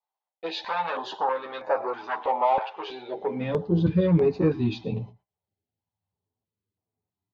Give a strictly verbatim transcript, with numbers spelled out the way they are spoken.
Scanners com alimentadores automáticos de documentos realmente existem.